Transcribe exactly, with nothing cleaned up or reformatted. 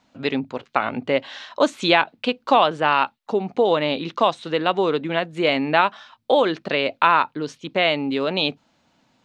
davvero importante, ossia che cosa compone il costo del lavoro di un'azienda oltre allo stipendio netto